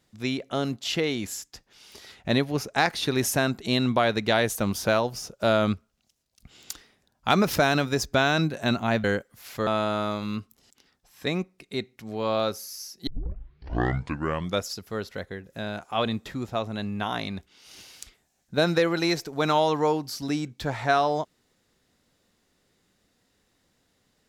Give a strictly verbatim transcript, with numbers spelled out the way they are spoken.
The Unchaste. And it was actually sent in by the guys themselves. Um, I'm a fan of this band, and I um, think it was Pentagram. That's the first record, uh, out in two thousand nine. Then they released When All Roads Lead to Hell.